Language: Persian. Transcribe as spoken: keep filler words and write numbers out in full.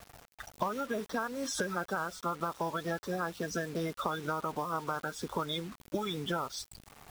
آیا بهتر نیست صحت اسناد و قابلیت هک زنده کایلا را با هم بررسی کنیم؟ او اینجاست.